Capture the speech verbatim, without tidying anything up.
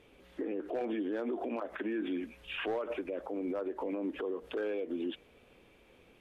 eh, convivendo com uma crise forte da Comunidade Econômica Europeia, dos